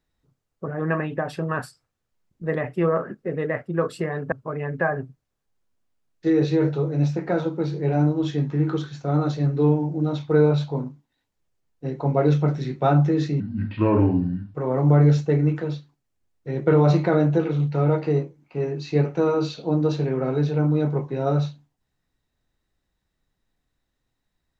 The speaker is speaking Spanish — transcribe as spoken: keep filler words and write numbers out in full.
por ahí una meditación más del estilo, del estilo occidental, oriental. Sí, es cierto. En este caso, pues eran unos científicos que estaban haciendo unas pruebas con, eh, con varios participantes y, y claro, probaron varias técnicas, eh, pero básicamente el resultado era que, que ciertas ondas cerebrales eran muy apropiadas